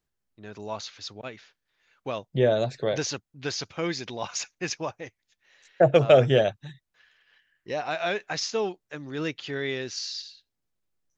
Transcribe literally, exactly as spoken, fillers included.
you know, the loss of his wife. Well, yeah, that's correct. The the supposed loss of his wife. well, um, yeah, yeah. I, I I still am really curious